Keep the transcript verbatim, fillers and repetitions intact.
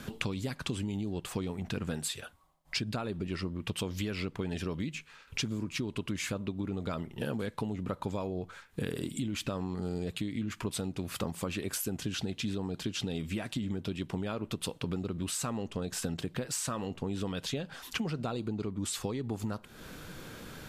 to jak to zmieniło twoją interwencję? Czy dalej będziesz robił to, co wiesz, że powinieneś robić, czy wywróciło to tu świat do góry nogami, nie? Bo jak komuś brakowało iluś tam, jakiegoś iluś procentów tam w fazie ekscentrycznej czy izometrycznej w jakiejś metodzie pomiaru, to co? To będę robił samą tą ekscentrykę, samą tą izometrię, czy może dalej będę robił swoje, bo w nat...